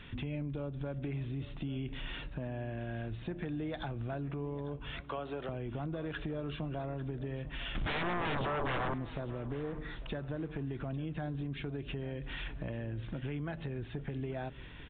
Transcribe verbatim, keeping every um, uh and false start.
امداد و بهزیستی سه پله اول رو گاز رایگان در اختیارشون قرار بده. به مصوبه جدول پلکانی تنظیم شده که قیمت سه پله